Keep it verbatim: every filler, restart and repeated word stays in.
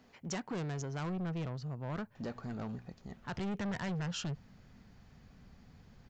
Ďakujeme za zaujímavý rozhovor. Ďakujem veľmi pekne. A privítame aj vaše